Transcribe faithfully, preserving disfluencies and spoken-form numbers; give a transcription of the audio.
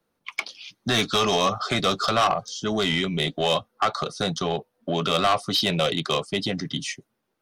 内格罗黑德克纳是位于美国阿肯色州伍德拉夫县的一个非建制地区。